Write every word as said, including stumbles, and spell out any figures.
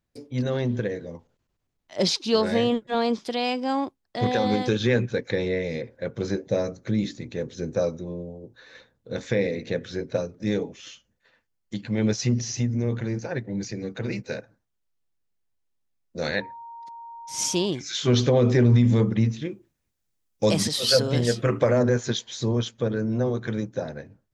e não entregam, As que não é? ouvem e não entregam, Porque há ah, muita gente a quem é apresentado Cristo e que é apresentado a fé e que é apresentado Deus e que mesmo assim decide não acreditar e que mesmo assim não acredita, não é? sim, Essas pessoas estão a ter livre-arbítrio ou essas Deus já tinha pessoas. preparado essas pessoas para não acreditarem?